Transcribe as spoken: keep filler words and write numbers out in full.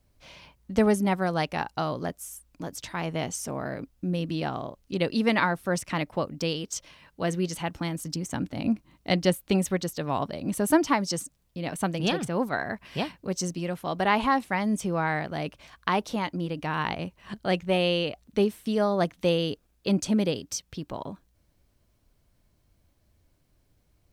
there was never like a, oh, let's let's try this, or maybe I'll, you know, even our first kind of quote date was we just had plans to do something, and just things were just evolving. So sometimes just, you know, something yeah. takes over, yeah. which is beautiful. But I have friends who are like, I can't meet a guy. Like they they feel like they intimidate people.